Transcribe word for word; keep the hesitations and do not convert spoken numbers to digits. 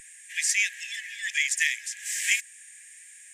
We see it more and more these days.